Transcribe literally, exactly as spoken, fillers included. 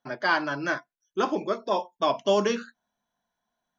ถานการณ์นั้นน่ะแล้วผมก็ตอบตอบโต้ด้วย